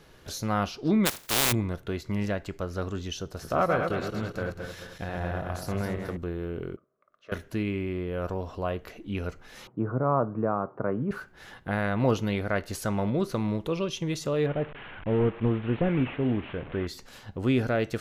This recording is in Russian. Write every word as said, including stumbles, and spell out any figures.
персонаж умер, умер, то есть нельзя типа загрузить что-то старое, то есть ну, это э, основные как бы черты роглайк игр. Игра для троих, э, можно играть и самому, самому тоже очень весело играть, вот, но с друзьями еще лучше, то есть вы играете в